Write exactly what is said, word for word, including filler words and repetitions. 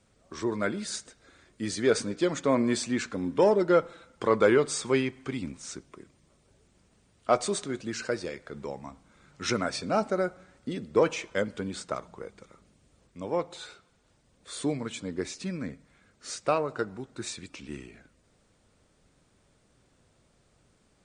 Журналист известный тем, что он не слишком дорого продает свои принципы. Отсутствует лишь хозяйка дома, жена сенатора и дочь Энтони Старкветтера. Но вот в сумрачной гостиной стало как будто светлее.